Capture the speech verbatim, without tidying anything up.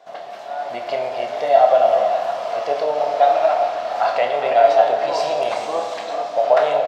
bikin kita apa namanya, kita tuh ah kayaknya udah nggak satu visi nih, pokoknya